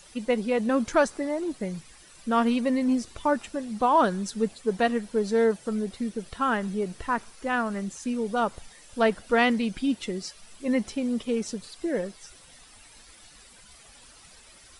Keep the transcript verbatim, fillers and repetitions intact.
that he had no trust in anything, not even in his parchment bonds, which, the better to preserve from the tooth of time, he had packed down and sealed up, like brandy peaches, in a tin case of spirits.